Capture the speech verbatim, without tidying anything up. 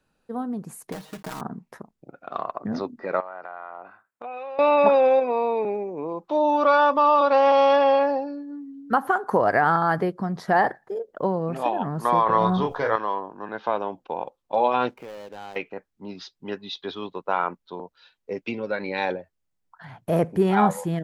A me dispiace tanto. No, No. Zucchero era... Oh, puro amore. Ma fa ancora dei concerti o se no non No, lo no, no, seguo? Zucchero no, non ne fa da un po'. O anche, dai, che mi, dis- mi è dispiaciuto tanto, e Pino Daniele, E pieno bravo. sì,